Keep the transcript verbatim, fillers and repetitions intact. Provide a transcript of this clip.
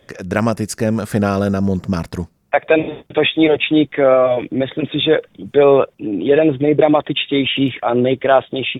k dramatickém finále na Montmartru? Tak ten letošní ročník, myslím si, že byl jeden z nejdramatičtějších a nejkrásnějších